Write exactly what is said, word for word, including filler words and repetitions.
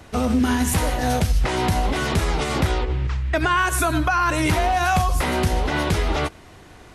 of myself. Am I somebody else?